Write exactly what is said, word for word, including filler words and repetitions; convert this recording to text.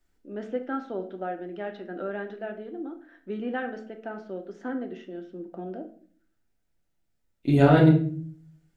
Meslekten soğuttular beni gerçekten. Öğrenciler değil ama veliler meslekten soğuttu. Sen ne düşünüyorsun bu konuda? Yani